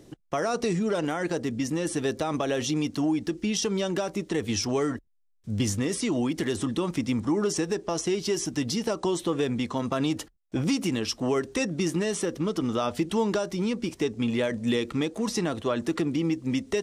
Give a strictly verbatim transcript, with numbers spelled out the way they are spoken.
Paratë e hyra në arkat e bizneseve të ambalazhimit të ujit të pishëm janë gati trefishuar. Biznesi ujit rezulton fitimprurës edhe pas heqjes të gjitha kostove mbi kompanit. Vitin e shkuar, tetë bizneset më të mëdha fituan gati një pikë tetë miliard lek me kursin aktual të këmbimit mbi